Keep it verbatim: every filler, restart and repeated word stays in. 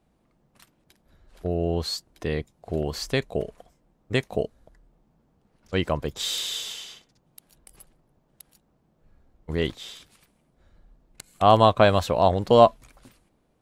こうして、こうして、こう。で、こう。いい、完璧。ウェイ。アーマー変えましょう。あ、ほんとだ。